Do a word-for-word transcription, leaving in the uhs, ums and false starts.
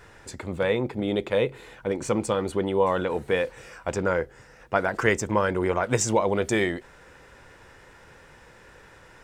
to convey and communicate. I think sometimes when you are a little bit, I don't know, like that creative mind, or you're like, this is what I want to do,